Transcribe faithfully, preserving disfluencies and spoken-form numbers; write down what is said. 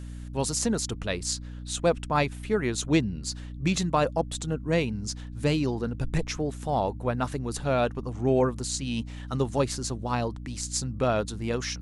was a sinister place, swept by furious winds, beaten by obstinate rains, veiled in a perpetual fog where nothing was heard but the roar of the sea and the voices of wild beasts and birds of the ocean.